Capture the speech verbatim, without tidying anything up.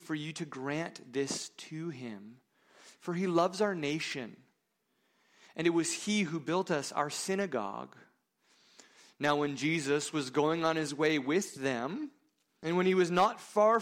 for you to grant this to him, for he loves our nation, and it was he who built us our synagogue. Now when Jesus was going on his way with them, and when he was not far